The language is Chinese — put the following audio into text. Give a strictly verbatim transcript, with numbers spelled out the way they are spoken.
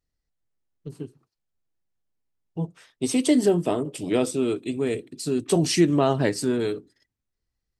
哦，你去健身房主要是因为是重训吗？还是